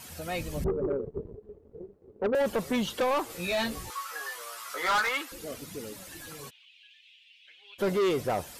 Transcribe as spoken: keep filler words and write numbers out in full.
Sa may mo. Ano to fish to? Iyan. Ayani? Tagi isa.